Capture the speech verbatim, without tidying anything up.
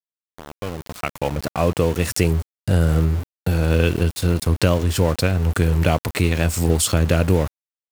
Want dan ga ik gewoon met de auto richting um, uh, het, het hotelresort. Hè, en dan kun je hem daar parkeren en vervolgens ga je daardoor.